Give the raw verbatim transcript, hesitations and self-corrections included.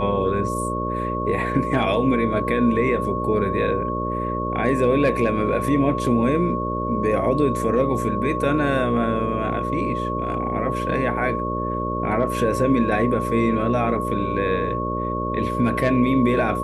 خالص. يعني عمري ما كان ليا في الكورة دي. عايز اقول لك لما بيبقى في ماتش مهم بيقعدوا يتفرجوا في البيت، انا ما ما فيش ما اعرفش اي حاجة، ما اعرفش اسامي اللعيبة فين، ولا اعرف ال- المكان مين بيلعب